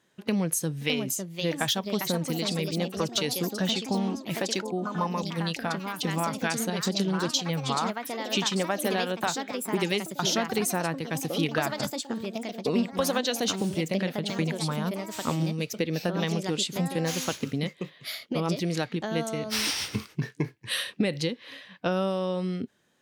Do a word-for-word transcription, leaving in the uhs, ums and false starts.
foarte mult să vezi. Mult să vezi. Cred că așa poți să înțelegi mai bine procesul, ca și cum ai face cu mama, bunica, ceva acasă, ai face lângă cineva și cineva ți-l arăta. Uite, vezi, așa trebuie să arate ca să fie gata. Poți să faci asta și cu un prieten care face pâine cu maia. Am experimentat de mai multe ori și funcționează foarte bine. Am trimis la clipulețe. Merge.